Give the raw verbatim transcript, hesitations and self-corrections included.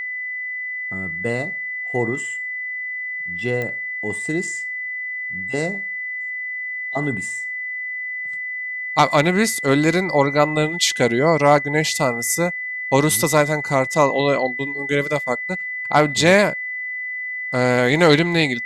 B. Horus, C. Osiris, D. Anubis. Abi Anubis ölülerin organlarını çıkarıyor. Ra güneş tanrısı. Hı Horus da hı. zaten kartal. O, o- bunun görevi de farklı. Abi Hı hı. C e, yine ölümle ilgili.